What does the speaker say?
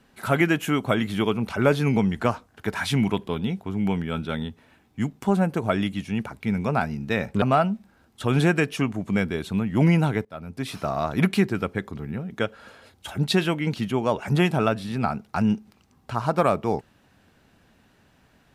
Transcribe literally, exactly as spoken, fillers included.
가계대출 관리 기조가 좀 달라지는 겁니까? 이렇게 다시 물었더니 고승범 위원장이 육 퍼센트 관리 기준이 바뀌는 건 아닌데 다만 전세대출 부분에 대해서는 용인하겠다는 뜻이다. 이렇게 대답했거든요. 그러니까 전체적인 기조가 완전히 달라지진 않, 않다 하더라도